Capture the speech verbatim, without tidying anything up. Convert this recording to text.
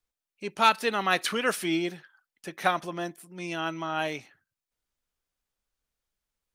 he popped in on my Twitter feed to compliment me on my